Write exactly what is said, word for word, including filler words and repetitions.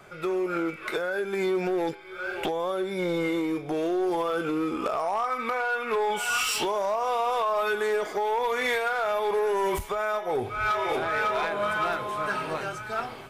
الكلم الطيب والعمل الصالح يرفعه.